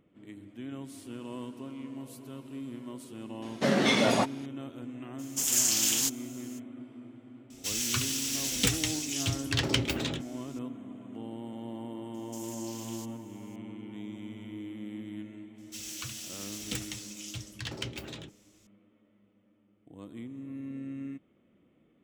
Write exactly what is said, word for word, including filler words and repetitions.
اهدنا الصراط المستقيم صراط الذين أنعمت عليهم غير المغضوب عليهم ولا الضالين آمين. وإن